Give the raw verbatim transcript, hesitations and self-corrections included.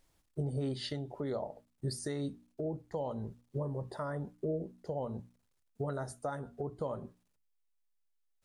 In Haitian Creole, you say automne. One more time, automne. One last time, automne.